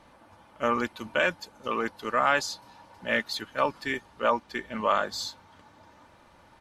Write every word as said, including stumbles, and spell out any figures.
Early to bed, early to rise, makes you healthy, wealthy and wise.